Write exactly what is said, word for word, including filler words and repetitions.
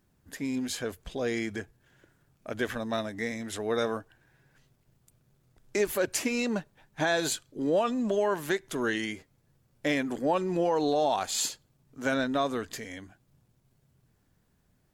teams have played a different amount of games or whatever. If a team has one more victory and one more loss than another team,